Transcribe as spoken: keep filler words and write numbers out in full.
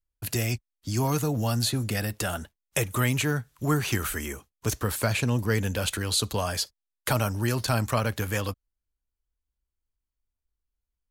Day, you're the ones who get it done. At Grainger, we're here for you with professional-grade industrial supplies. Count on real-time product availability.